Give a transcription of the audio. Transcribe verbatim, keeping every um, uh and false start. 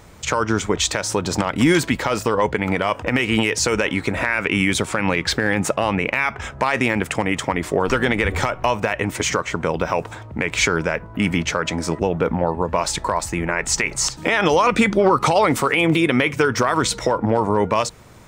chargers, which Tesla does not use, because they're opening it up and making it so that you can have a user-friendly experience on the app. By the end of twenty twenty-four, they're going to get a cut of that infrastructure bill to help make sure that E V charging is a little bit more robust across the United States. And a lot of people were calling for A M D to make their driver support more robust.